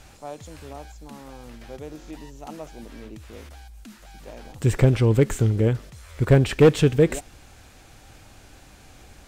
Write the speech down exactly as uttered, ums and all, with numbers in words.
Falschen Platz, Mann. Bei Battlefield ist es andersrum mit Medikit. Das kannst du auch wechseln, gell? Du kannst Gadget wechseln. Ja.